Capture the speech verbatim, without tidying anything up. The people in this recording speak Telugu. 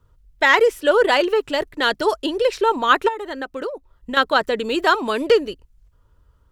పారిస్లో రైల్వే క్లర్క్ నాతో ఇంగ్లీష్లో మాట్లాడనన్నప్పుడు నాకు అతడి మీద మండింది.